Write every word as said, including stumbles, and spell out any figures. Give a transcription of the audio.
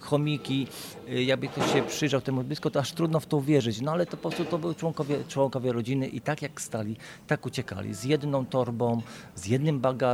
chomiki, jakby ktoś się przyjrzał temu blisko, to aż trudno w to uwierzyć. No ale to po prostu to były członkowie, członkowie rodziny i tak jak stali, tak uciekali. Z jedną torbą, z jednym bagażem.